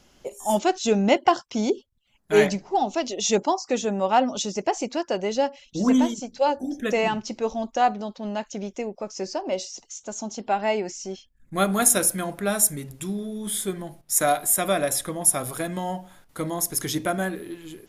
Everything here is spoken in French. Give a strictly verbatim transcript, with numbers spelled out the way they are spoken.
En fait, je m'éparpille et Ouais. du coup, en fait, je je pense que je me rallonge. Je sais pas si toi, t'as déjà, je sais pas Oui, si toi, t'es un complètement. petit peu rentable dans ton activité ou quoi que ce soit, mais je sais pas si t'as senti pareil aussi. Moi, moi, ça se met en place, mais doucement. Ça, ça va, là, je commence à vraiment commence parce que j'ai pas mal.